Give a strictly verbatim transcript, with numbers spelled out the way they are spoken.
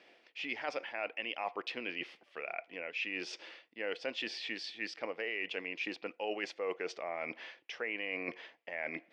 she hasn't had any opportunity f- for that. You know, she's, you know, since she's, she's, she's come of age, I mean, she's been always focused on training and